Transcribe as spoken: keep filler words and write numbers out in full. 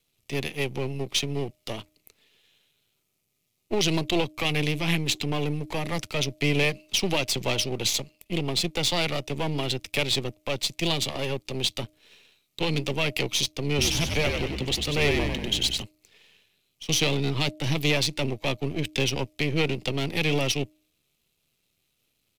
Tiede ei voi muuksi muuttaa. Uusimman tulokkaan eli vähemmistömallin mukaan ratkaisu piilee suvaitsevaisuudessa. Ilman sitä sairaat ja vammaiset kärsivät paitsi tilansa aiheuttamista toimintavaikeuksista myös häpeätuottavasta leimautumisesta. Sosiaalinen haitta häviää sitä mukaan, kun yhteisö oppii hyödyntämään erilaisuutta